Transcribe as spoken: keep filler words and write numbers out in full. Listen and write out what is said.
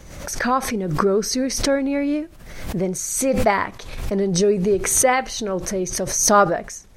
coffee in a grocery store near you? Then sit back and enjoy the exceptional taste of Starbucks.